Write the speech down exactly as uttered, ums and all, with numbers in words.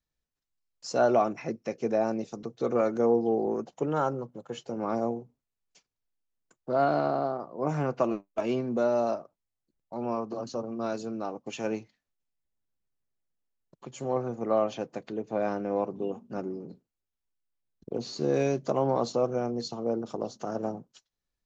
سأله عن حتة كده يعني، فالدكتور جاوبه، كلنا قعدنا اتناقشنا معاه. ف واحنا طالعين بقى، عمر ده أصر إنه يعزمنا على كشري. كنتش موافق في الأول عشان التكلفة يعني برضه احنا ال... بس طالما أصر يعني صاحبي قال لي خلاص تعالى.